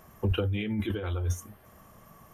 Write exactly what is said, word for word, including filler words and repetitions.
Unternehmen gewährleisten.